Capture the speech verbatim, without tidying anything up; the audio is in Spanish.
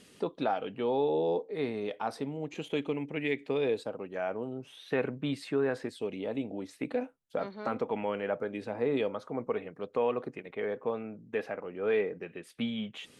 To- Claro, yo eh, hace mucho estoy con un proyecto de desarrollar un servicio de asesoría lingüística, o sea, Ujú, tanto como en el aprendizaje de idiomas, como en, por ejemplo, todo lo que tiene que ver con desarrollo de, de, de speech.